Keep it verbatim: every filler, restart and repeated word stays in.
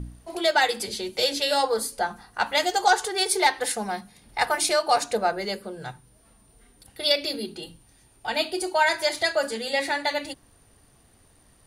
কুলে বাড়িছে সেইটাই সেই অবস্থা। আপনাকে তো কষ্ট দিয়েছিল একটা সময়, এখন সেও কষ্ট পাবে। দেখুন না, ক্রিয়েটিভিটি, অনেক কিছু করার চেষ্টা করছে রিলেশনটাকে ঠিক